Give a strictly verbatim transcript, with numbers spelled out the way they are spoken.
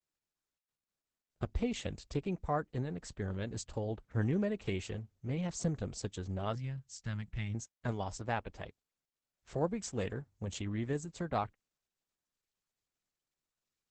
A patient taking part in an experiment is told her new medication may have symptoms such as nausea, stomach pains, and loss of appetite. Four weeks later, when she revisits her doctor,